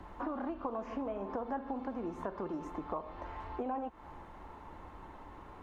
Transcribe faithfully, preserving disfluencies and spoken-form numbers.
un riconoscimento dal punto di vista turistico. In ogni